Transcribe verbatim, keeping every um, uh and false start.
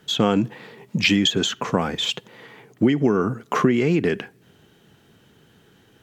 Son, Jesus Christ. We were created